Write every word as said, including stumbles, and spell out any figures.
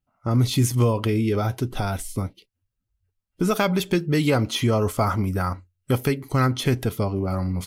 همه چیز واقعیه و حتی ترسناک. بذار قبلش بهت بگم چیا رو فهمیدم یا فکر میکنم چه اتفاقی برام افتاد.